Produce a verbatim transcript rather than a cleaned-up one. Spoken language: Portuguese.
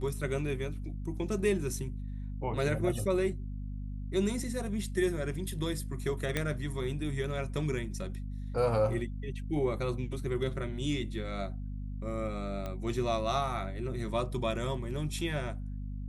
estragando o evento por, por conta deles, assim. Poxa, Mas era como eu te falei, eu nem sei se era vinte e três, não, era vinte e dois, porque o Kevin era vivo ainda e o Rian não era tão grande, sabe? Aham. Ele tinha, tipo, aquelas músicas Vergonha pra Mídia, ah, Vou de Lalá, ele não, Revoada do Tubarão, mas ele não tinha